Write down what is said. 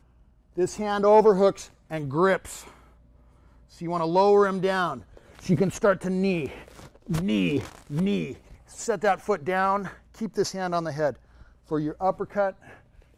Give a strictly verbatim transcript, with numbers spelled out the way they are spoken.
This hand overhooks and grips. So you want to lower him down. So you can start to knee, knee, knee. Set that foot down. Keep this hand on the head for your uppercut,